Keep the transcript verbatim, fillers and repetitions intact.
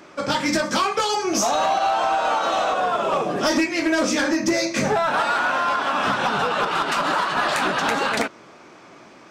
A packet of condoms! Oh! I didn't even know she had a dick!